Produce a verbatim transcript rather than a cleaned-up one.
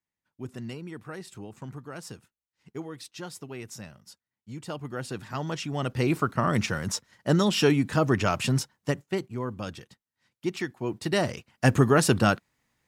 with the Name Your Price tool from Progressive. It works just the way it sounds. You tell Progressive how much you want to pay for car insurance, and they'll show you coverage options that fit your budget. Get your quote today at progressive dot com.